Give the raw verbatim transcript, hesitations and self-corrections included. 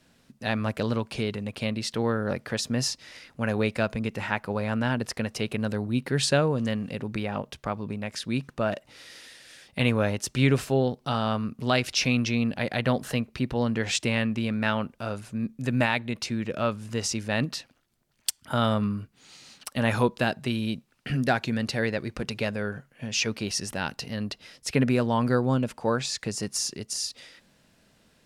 I'm like a little kid in a candy store or like Christmas. When I wake up and get to hack away on that, it's going to take another week or so, and then it'll be out probably next week. But anyway, it's beautiful, um, life-changing. I, I don't think people understand the amount of the magnitude of this event. Um, and I hope that the documentary that we put together uh, showcases that. And it's going to be a longer one, of course, because it's it's